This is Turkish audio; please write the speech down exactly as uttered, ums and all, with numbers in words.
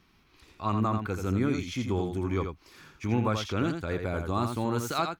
anlam kazanıyor, içi dolduruluyor. Cumhurbaşkanı Tayyip Erdoğan sonrası AK